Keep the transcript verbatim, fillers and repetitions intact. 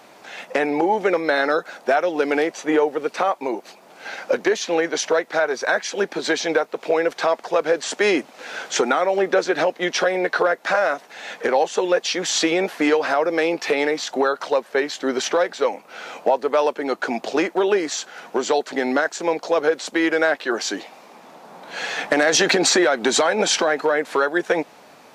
and move in a manner that eliminates the over-the-top move. Additionally, the strike pad is actually positioned at the point of top club head speed. So not only does it help you train the correct path, it also lets you see and feel how to maintain a square club face through the strike zone, while developing a complete release, resulting in maximum club head speed and accuracy. And as you can see, I've designed the Strike Right for everything